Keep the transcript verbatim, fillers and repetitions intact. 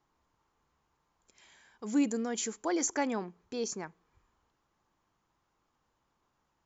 выйду ночью в поле с конем песня